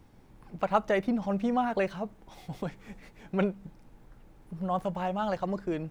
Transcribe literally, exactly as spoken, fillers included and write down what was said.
ประทับใจที่นอนพี่มากเลยครับมันนอนสบายมากเลยครับเมื่อคืน